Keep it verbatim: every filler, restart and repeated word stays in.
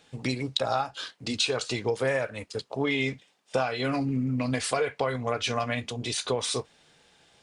abilità di certi governi, per cui sai, io non, non ne fare poi un ragionamento, un discorso